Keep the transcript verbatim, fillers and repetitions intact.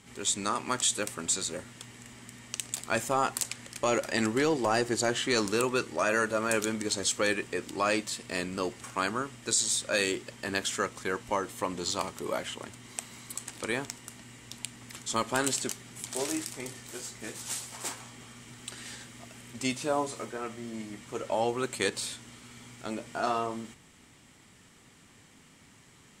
There's not much difference, is there? I thought, but in real life it's actually a little bit lighter. That might have been because I sprayed it light and no primer. This is a an extra clear part from the Zaku actually. But yeah, so my plan is to fully paint this kit. Details are gonna be put all over the kit, and um.